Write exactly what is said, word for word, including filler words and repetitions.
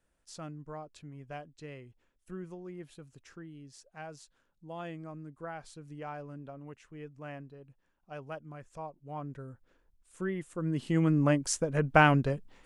sun brought to me that day through the leaves of the trees, as, lying on the grass of the island on which we had landed, I let my thought wander, free from the human links that had bound it,